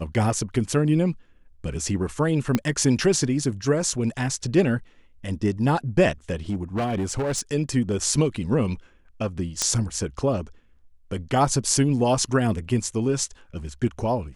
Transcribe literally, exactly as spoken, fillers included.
of gossip concerning him, but as he refrained from eccentricities of dress when asked to dinner and did not bet that he would ride his horse into the smoking room of the Somerset Club, the gossip soon lost ground against the list of his good qualities.